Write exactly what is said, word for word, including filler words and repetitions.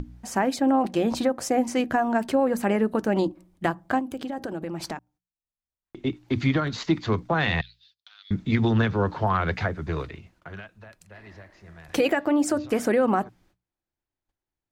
最初の原子力潜水艦が供与されることに楽観的だと述べました。If you don't stick to a plan, you will never acquire the capability. 計画に沿ってそれを